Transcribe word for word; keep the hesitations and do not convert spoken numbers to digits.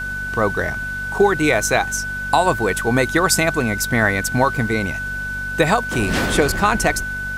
Program, Core D S S, all of which will make your sampling experience more convenient. The Help key shows context